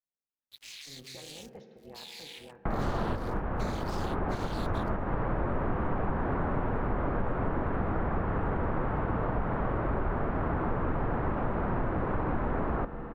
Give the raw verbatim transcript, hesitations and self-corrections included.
Inicialment estudià el piano.